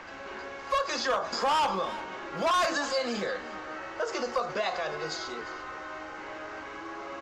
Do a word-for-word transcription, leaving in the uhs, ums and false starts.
Fuck is your problem? Why is this in here? Let's get the fuck back out of this shit.